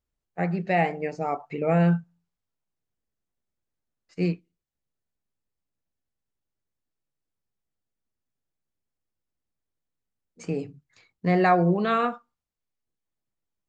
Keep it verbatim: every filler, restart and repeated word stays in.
Paghi pegno, sappilo, eh. Sì, sì. Nella una